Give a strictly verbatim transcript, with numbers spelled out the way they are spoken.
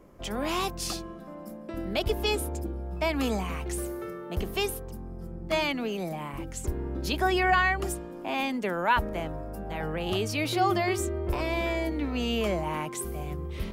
Stretch. Make a fist, then relax. Make a fist, then relax. Jiggle your arms and drop them. Now raise your shoulders and relax them.